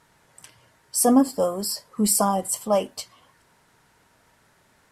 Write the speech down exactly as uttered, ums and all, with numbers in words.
Some of those who saw its flight